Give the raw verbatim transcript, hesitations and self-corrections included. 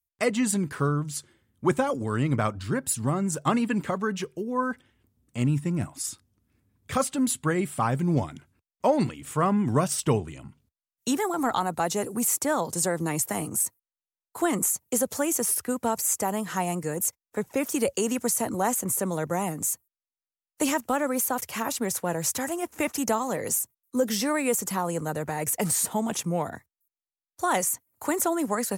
edges and curves, without worrying about drips, runs, uneven coverage, or anything else. Custom Spray five in one. Only from Rust-Oleum. Even when we're on a budget, we still deserve nice things. Quince is a place to scoop up stunning high-end goods for fifty to eighty percent less than similar brands. They have buttery soft cashmere sweaters starting at fifty dollars, luxurious Italian leather bags, and so much more. Plus, Quince only works with